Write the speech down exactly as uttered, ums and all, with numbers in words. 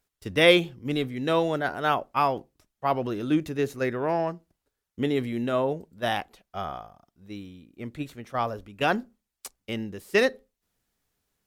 today, many of you know, and, I, and I'll, I'll probably allude to this later on, many of you know that uh, the impeachment trial has begun in the Senate.